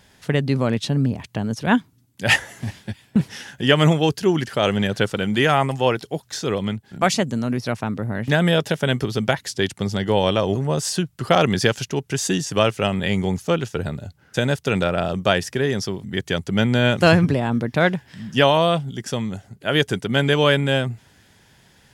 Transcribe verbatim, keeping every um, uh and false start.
Fordi du var litt charmert henne, tror jeg. Ja, men hon var otroligt charmig när jag träffade henne. Det har han varit också då. Men... Vad skedde när du träffade Amber Heard? Nej, men jag träffade henne på en backstage på en sån här gala. Och hon var supercharmig, så jag förstår precis varför han en gång föll för henne. Sen efter den där bajsgrejen så vet jag inte. Men, då blev Amber Heard? Ja, liksom, jag vet inte. Men det var en...